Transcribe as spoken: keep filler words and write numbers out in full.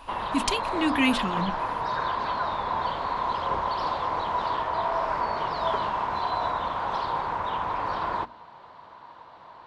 You've taken no great harm.